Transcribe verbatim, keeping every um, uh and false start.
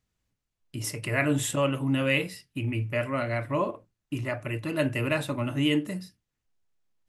Y se quedaron solos una vez y mi perro agarró y le apretó el antebrazo con los dientes